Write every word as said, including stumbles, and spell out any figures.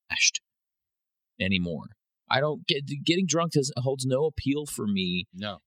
smashed anymore. I don't get getting drunk does holds no appeal for me. No.